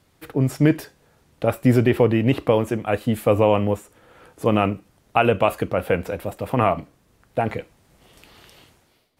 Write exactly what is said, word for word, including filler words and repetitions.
uns mit, dass diese D V D nicht bei uns im Archiv versauern muss, sondern alle Basketballfans etwas davon haben. Danke.